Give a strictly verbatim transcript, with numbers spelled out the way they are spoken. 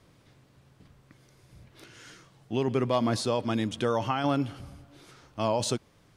A little bit about myself. My name's Daryl Hyland. Uh, also